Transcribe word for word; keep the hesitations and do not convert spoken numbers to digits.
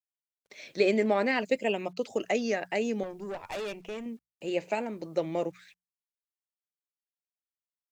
لإن المعاناة على فكرة لمّا بتدخل أي أي موضوع أيًا كان، هي فعلًا بتدمّره.